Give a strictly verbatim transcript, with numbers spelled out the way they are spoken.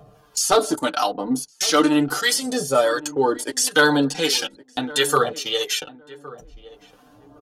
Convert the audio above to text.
Subsequent albums showed an increasing desire towards experimentation and differentiation.